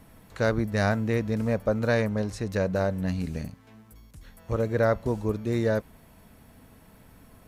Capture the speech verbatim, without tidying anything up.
का भी ध्यान दें। दिन में पंद्रह एम एल से ज़्यादा नहीं लें। और अगर आपको गुर्दे या